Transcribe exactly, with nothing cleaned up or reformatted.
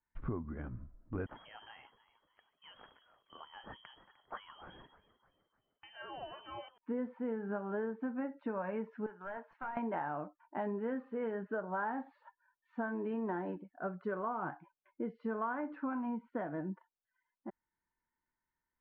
program. Let's This is Elizabeth Joyce with Let's Find Out, and this is the last Sunday night of July. It's July twenty-seventh,